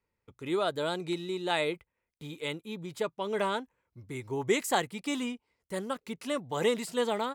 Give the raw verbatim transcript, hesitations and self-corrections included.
चक्रीवादळान गेल्ली light T. N. E. बी. च्या पंगडान बेगोबेग सारकी केली तेन्ना कितलें बरें दिसलें जाणा.